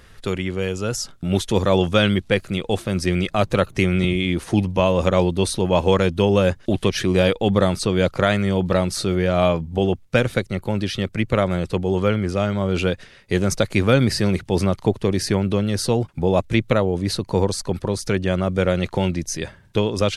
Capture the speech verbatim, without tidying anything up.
ktorý vé es es. Mužstvo hralo veľmi pekný, ofenzívny, atraktívny futbal, hralo doslova hore-dole, útočili aj obrancovia, krajní obrancovia, bolo perfektne kondične pripravené. To bolo veľmi zaujímavé, že jeden z takých veľmi silných poznatkov, ktorý si on doniesol, bola príprava v vysokohorskom prostredí a naberanie kondície. To začal